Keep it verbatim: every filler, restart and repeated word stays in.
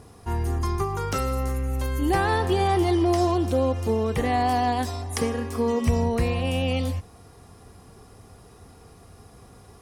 Nadie en el mundo podrá ser como Él.